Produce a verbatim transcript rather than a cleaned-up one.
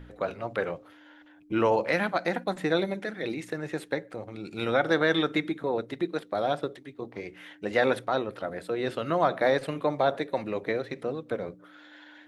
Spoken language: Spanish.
cual, ¿no? Pero lo era, ba- era considerablemente realista en ese aspecto. En lugar de ver lo típico, típico espadazo, típico que le- ya la espada lo atravesó y eso, no, acá es un combate con bloqueos y todo, pero